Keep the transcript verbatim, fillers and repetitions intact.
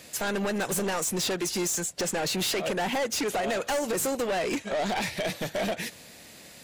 fan, and when that was announced in the Showbiz News just now, she was shaking her head. She was like, no, Elvis all the way.